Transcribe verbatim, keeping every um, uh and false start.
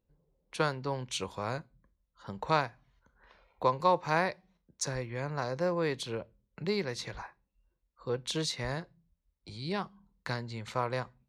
转动指环，很快，广告牌在原来的位置立了起来，和之前一样干净发亮。